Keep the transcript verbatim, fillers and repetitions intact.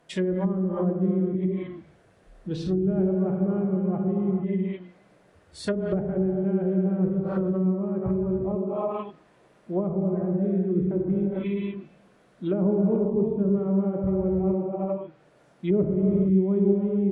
الشيطان الرجيم. بسم الله الرحمن الرحيم. سبح لله ما في السماوات والأرض وهو العزيز الحكيم. له ملك السماوات والأرض يحيي ويميت